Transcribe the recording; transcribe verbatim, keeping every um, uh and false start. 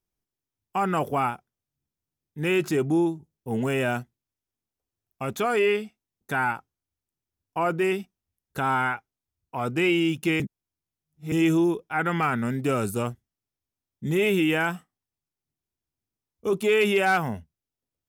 ọ nọkwa na-echegbu onwe ya. Ọ chọghị ka ọ dị ka ọ dịghị ike n'ihu anụmanụ ndị ọzọ. N'ihi ya, oke ehi ahụ